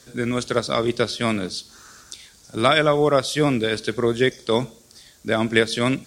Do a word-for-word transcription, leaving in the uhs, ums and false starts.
de nuestras habitaciones. La elaboración de este proyecto de ampliación